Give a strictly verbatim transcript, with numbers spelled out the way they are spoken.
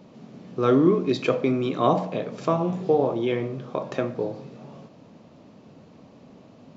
Larue IS dropping Me off At Fang Huo Yuan Temple